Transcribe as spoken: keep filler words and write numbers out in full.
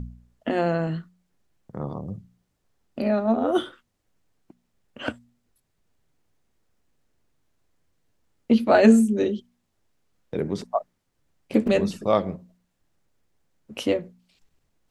Äh, Ja. ja, ich weiß es nicht. Ja, du musst, Gib mir du einen musst Tipp. fragen. Okay.